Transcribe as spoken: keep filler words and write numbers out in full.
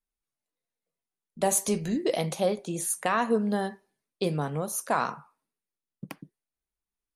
Das Debüt enthält die Ska-Hymne "Immer nur Ska".